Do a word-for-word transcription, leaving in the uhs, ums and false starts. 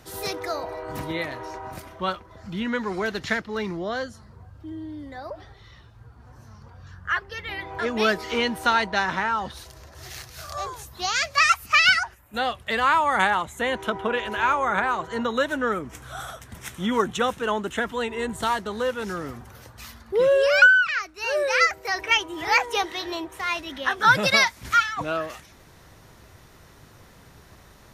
Sickle. Yes. But do you remember where the trampoline was? No. I'm gonna. It was inside the house. In Santa's house? No, in our house. Santa put it in our house, in the living room. You were jumping on the trampoline inside the living room. Yeah, then that was so crazy. You're jumping inside again. I'm going to get it. Ow. No.